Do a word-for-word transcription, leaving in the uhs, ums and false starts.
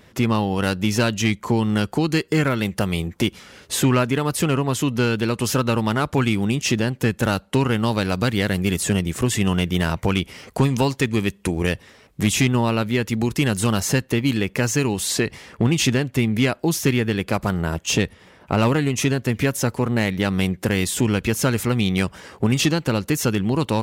Ultima ora, disagi con code e rallentamenti. Sulla diramazione Roma Sud dell'autostrada Roma-Napoli, un incidente tra Torre Nova e la Barriera in direzione di Frosinone di Napoli, coinvolte due vetture. Vicino alla via Tiburtina, zona Sette Ville Caserosse, un incidente in via Osteria delle Capannacce. All'Aurelio incidente in piazza Cornelia, mentre sul piazzale Flaminio un incidente all'altezza del muro Toro